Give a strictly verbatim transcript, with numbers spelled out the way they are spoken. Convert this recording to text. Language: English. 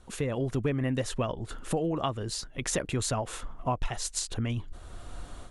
fear all the women in this world, for all others, except yourself, are pests to me.